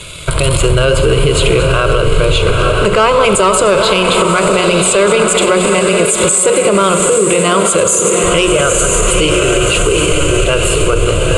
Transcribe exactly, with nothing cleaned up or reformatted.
And those with a history of high blood pressure. The guidelines also have changed from recommending servings to recommending a specific amount of food in ounces. Eight ounces of seafood each week. That's what the